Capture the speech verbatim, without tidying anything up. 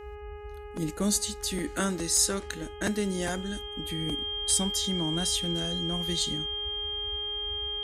Il constitue un des socles indéniables du sentiment national norvégien.